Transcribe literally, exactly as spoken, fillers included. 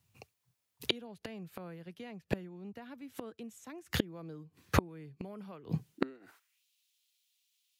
etårsdagen for regeringsperioden, der har vi fået en sangskriver med på øh, morgenholdet. Mm.